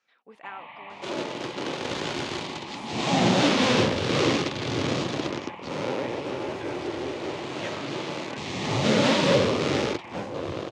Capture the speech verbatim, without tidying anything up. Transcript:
without going